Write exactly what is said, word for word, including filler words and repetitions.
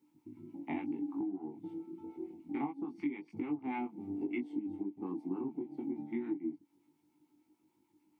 as it cools. And also, see, I still have issues with those little bits of impurities